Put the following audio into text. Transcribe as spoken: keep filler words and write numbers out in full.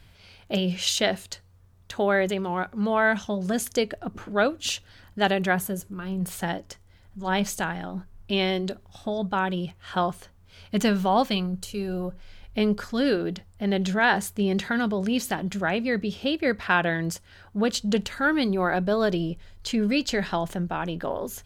a shift towards a more, more holistic approach that addresses mindset, lifestyle, and whole body health. It's evolving to include and address the internal beliefs that drive your behavior patterns, which determine your ability to reach your health and body goals.